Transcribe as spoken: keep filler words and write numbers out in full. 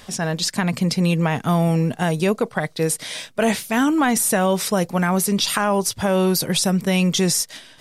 And I just kind of continued my own uh, yoga practice. But I found myself, like when I was in child's pose or something, just